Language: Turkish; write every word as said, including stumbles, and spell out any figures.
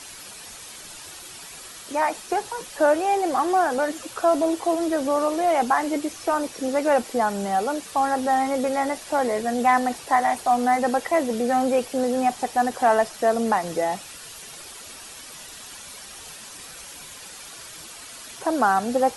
Ya istiyorsan söyleyelim ama böyle çok kalabalık olunca zor oluyor ya. Bence biz şu an ikimize göre planlayalım. Sonra da hani birilerine söyleriz. Hani gelmek isterlerse onlara da bakarız. Biz önce ikimizin yapacaklarını kararlaştıralım bence. Tamam, direkt